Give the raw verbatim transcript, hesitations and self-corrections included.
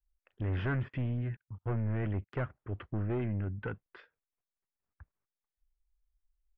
Les jeunes filles remuaient les cartes pour trouver une dot.